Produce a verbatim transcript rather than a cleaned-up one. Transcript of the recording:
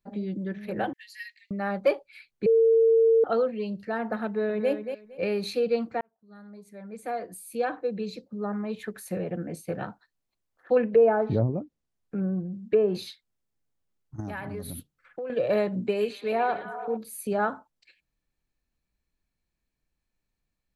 düğündür falan özel günlerde bir ağır renkler daha böyle e, şey renkler kullanmayı severim. Mesela siyah ve beji kullanmayı çok severim mesela. Full beyaz, Siyahla? m, bej. Ha, Yani anladım. full e, bej veya full siyah